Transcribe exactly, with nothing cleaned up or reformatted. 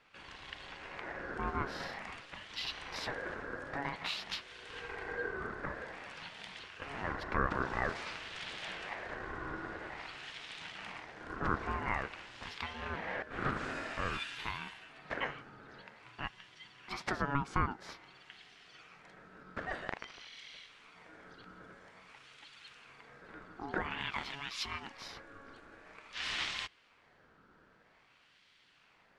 This doesn't make sense. Why doesn't make sense?